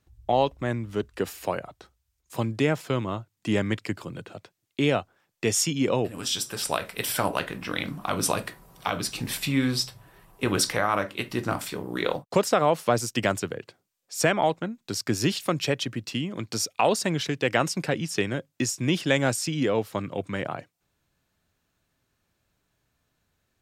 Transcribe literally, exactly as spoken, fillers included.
Altman wird gefeuert. Von der Firma, die er mitgegründet hat. Er, der C E O. It was just this like, it felt like a dream. I was like, I was confused. It was chaotic. It did not feel real. Kurz darauf weiß es die ganze Welt. Sam Altman, das Gesicht von ChatGPT und das Aushängeschild der ganzen K I-Szene, ist nicht länger C E O von OpenAI.